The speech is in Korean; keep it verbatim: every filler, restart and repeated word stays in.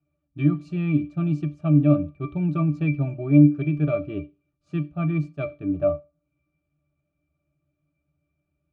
뉴욕시의 이천이십삼 년 교통정체 경보인 그리드락이 십팔 일 시작됩니다.